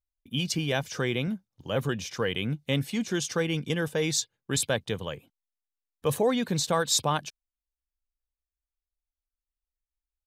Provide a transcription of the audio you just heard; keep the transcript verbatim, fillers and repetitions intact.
E T F trading, leverage trading, and futures trading interface, respectively. Before you can start spot